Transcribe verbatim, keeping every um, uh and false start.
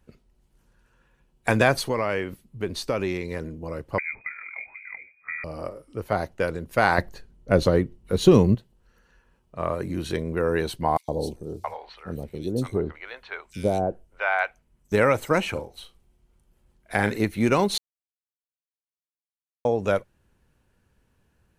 And that's what I've been studying and what I published, uh, the fact that, in fact, as I assumed, uh, using various models, or, models or I'm not going to get into, get into that, that there are thresholds. And if you don't that